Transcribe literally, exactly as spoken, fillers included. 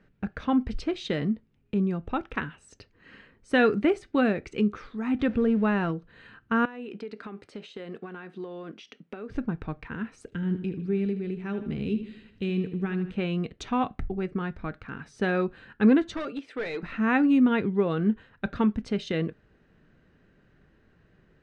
a competition in your podcast. So this works incredibly well. I did a competition when I've launched both of my podcasts, and it really, really helped me in ranking top with my podcast. So I'm going to talk you through how you might run a competition